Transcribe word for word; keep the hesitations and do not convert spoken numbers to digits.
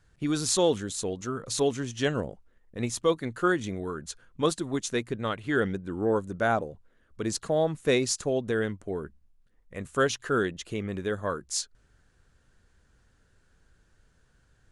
He was a soldier's soldier, a soldier's general, and he spoke encouraging words, most of which they could not hear amid the roar of the battle, but his calm face told their import, and fresh courage came into their hearts.